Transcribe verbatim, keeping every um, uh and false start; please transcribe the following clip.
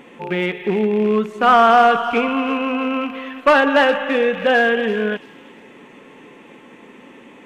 बे साकिन फलक दर